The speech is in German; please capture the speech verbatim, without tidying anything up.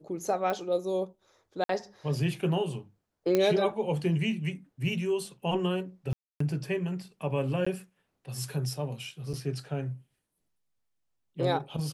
Cool Savage oder so. Vielleicht. Was sehe ich genauso. Ja, Chiago auf den Vi Vi Videos online, das ist Entertainment, aber live, das ist kein Savage. Das ist jetzt kein. Ja, ja. Hast